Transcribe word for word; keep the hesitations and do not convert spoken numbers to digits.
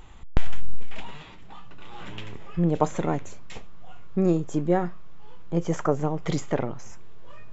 мне посрать не тебя я тебе сказал триста раз